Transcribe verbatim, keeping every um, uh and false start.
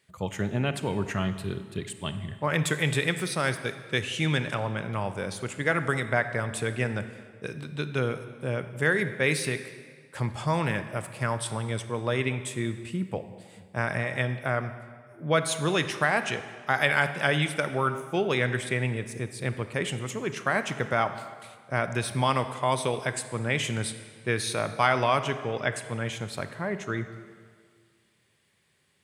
culture, and that's what we're trying to, to explain here. Well, and to, and to emphasize the, the human element in all this, which we got to bring it back down to, again, the the, the, the the very basic component of counseling is relating to people. Uh, and um, what's really tragic, I, I, I use that word fully, understanding its its implications. What's really tragic about uh, this monocausal explanation, this this uh, biological explanation of psychiatry,